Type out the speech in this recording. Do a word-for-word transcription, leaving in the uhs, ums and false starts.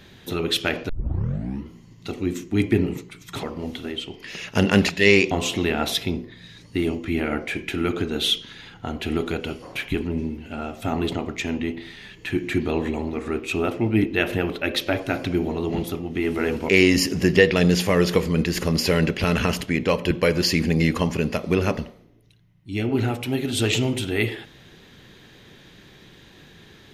Sort of expect that we've we've been called one today, so and and today constantly asking the O P R to, to look at this and to look at it, giving uh, families an opportunity to, to build along that route. So that will be definitely, I would expect that to be one of the ones that will be very important. Is the deadline, as far as government is concerned, a plan has to be adopted by this evening? Are you confident that will happen? Yeah, we'll have to make a decision on today.